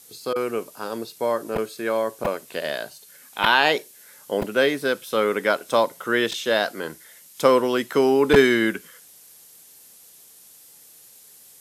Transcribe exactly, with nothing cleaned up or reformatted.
Episode of I'm a Spartan O C R podcast. Alright, on today's episode I got to talk to Chris Chapman. Totally cool dude.